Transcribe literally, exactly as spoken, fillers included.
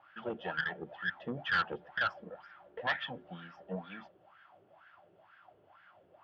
usually generated through two charges to customers: connection fees and use